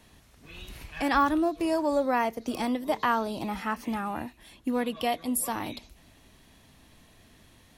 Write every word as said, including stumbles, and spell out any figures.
An automobile will arrive at the end of the alley in a half an hour. You are to get inside.